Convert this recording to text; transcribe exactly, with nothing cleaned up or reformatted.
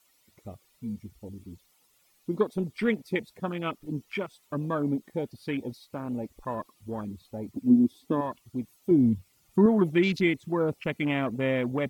cup, huge apologies. We've got some drink tips coming up in just a moment, courtesy of Stanlake Park Wine Estate. But we will start with food. For all of these, it's worth checking out their website.